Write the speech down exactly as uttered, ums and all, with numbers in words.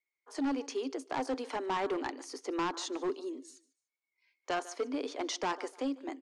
Rationalität ist also die Vermeidung eines systematischen Ruins. Das finde ich ein starkes Statement.